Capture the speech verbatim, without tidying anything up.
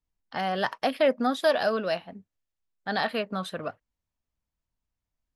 آآ لأ، آخر اتناشر أول واحد، أنا آخر اتناشر بقى.